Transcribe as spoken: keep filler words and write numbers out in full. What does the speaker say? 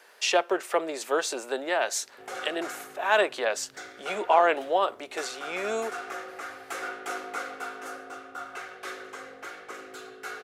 shepherd from these verses, then yes, an emphatic yes, you are in want because you